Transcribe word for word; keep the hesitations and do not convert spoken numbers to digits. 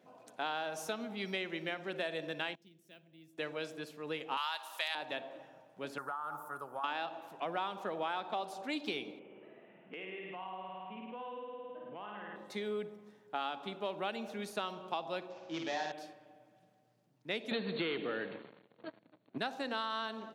Uh, some of you may remember that in the nineteen seventies, there was this really odd fad that was around for the while, around for a while called streaking. It involved people, one or two uh, people running through some public event, naked as a jaybird. Nothing on,